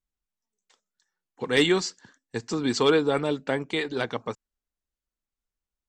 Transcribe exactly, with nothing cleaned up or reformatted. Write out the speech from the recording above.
Por ellos, estos visores dan al tanque la capacidad